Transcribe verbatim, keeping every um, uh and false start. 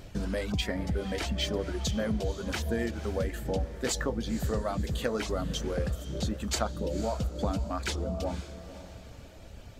in the main chamber, making sure that it's no more than a third of the way full. This covers you for around a kilogram's worth, so you can tackle a lot of plant matter in one.